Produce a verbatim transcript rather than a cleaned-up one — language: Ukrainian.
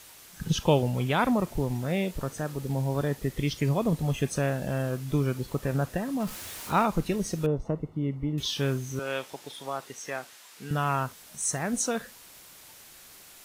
книжковому ярмарку. Ми про це будемо говорити трішки згодом, тому що це е, дуже дискутивна тема. А хотілося б все-таки більше сфокусуватися на сенсах